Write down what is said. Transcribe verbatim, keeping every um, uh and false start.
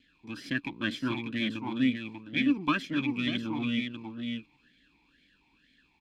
the second best running back in the league, maybe the best running back in the league.